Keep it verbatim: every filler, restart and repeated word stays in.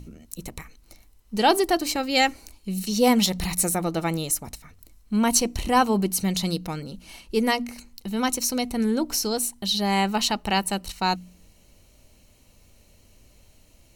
itp. Drodzy tatusiowie, wiem, że praca zawodowa nie jest łatwa. Macie prawo być zmęczeni po niej. Jednak wy macie w sumie ten luksus, że wasza praca trwa